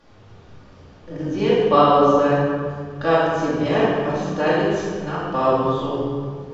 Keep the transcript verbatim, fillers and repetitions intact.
где пауза, как тебя поставить на паузу?